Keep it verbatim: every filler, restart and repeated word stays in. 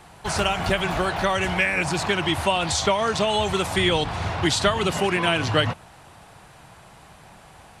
I'm Kevin Burkhardt, and man, is this going to be fun. Stars all over the field. We start with the forty-niners, Greg.